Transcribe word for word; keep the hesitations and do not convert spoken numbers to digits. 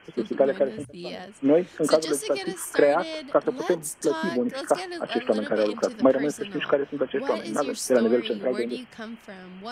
Este țigale care sunt noi, în cadrul legislativ creat ca să putem plăti, bonifica acești oameni care au lucrat. Mai rămân să știm și care sunt acești oameni. Nu avem de la nivel central de